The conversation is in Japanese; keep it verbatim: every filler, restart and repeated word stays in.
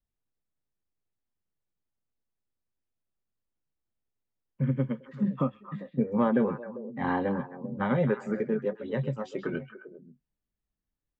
うん、まあでも、ああ、でも、長い間続けてるとやっぱ嫌気さしてくる。